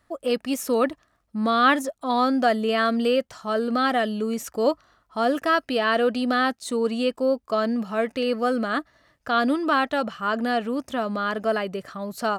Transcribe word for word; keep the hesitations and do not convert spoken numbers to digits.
Episode Marge on the ल्यामले Thelma र लुइसको हल्का प्यारोडीमा चोरिएको कन्भर्टेबलमा कानुनबाट भाग्न रुथ र मार्गलाई देखाउँछ।